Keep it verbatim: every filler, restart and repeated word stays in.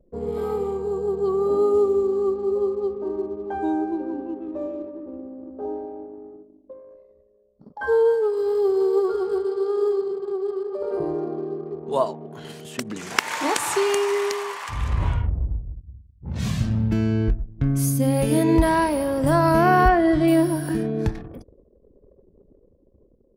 Wow, sublime. Merci. Saying I love you.